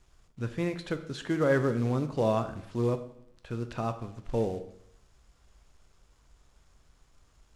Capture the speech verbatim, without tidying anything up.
The phoenix took the screwdriver in one claw and flew up to the top of the pole.